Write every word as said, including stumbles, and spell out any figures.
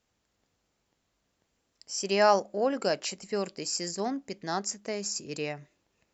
сериал ольга четвертый сезон пятнадцатая серия